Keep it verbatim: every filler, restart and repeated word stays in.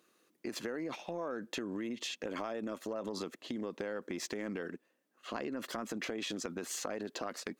it's very hard to reach at high enough levels of chemotherapy standard, high enough concentrations of this cytotoxic